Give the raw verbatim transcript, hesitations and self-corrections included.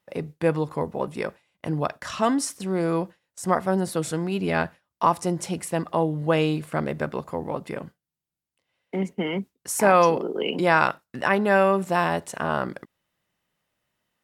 a biblical worldview. And what comes through smartphones and social media often takes them away from a biblical worldview. Mm-hmm. So, Absolutely. yeah, I know that um,